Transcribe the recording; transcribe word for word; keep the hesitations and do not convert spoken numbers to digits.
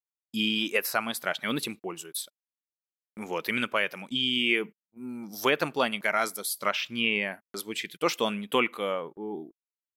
И это самое страшное, он этим пользуется. Вот, именно поэтому. И в этом плане гораздо страшнее звучит и то, что он не только